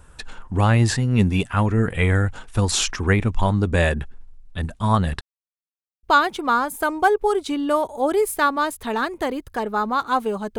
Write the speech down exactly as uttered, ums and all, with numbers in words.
rising in the outer air, fell straight upon the bed, and on it. પાંચમાં સંબલપુર જિલ્લો ઓરિસ્સામાં સ્થળાંતરિત કરવામાં આવ્યો હતો.